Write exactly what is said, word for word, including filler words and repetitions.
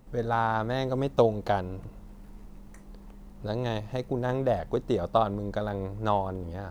เวลาแม่งก็ไม่ตรงกันแล้วไงให้กูนั่งแดกก๋วยเตี๋ยวตอนมึงกำลังนอนอย่างเงี้ย